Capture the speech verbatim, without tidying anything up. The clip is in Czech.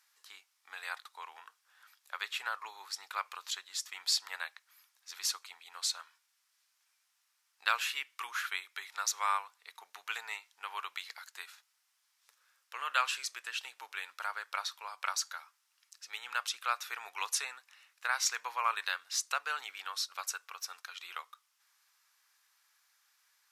miliard korun a většina dluhu vznikla prostřednictvím směnek s vysokým výnosem. Další průšvih bych nazval jako bubliny novodobých aktiv. Plno dalších zbytečných bublin právě prasklo a praská. Zmíním například firmu Glocin, která slibovala lidem stabilní výnos dvacet procent každý rok.